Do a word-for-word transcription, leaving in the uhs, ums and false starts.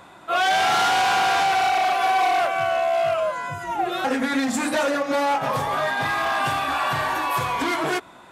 Elle est venue juste derrière moi.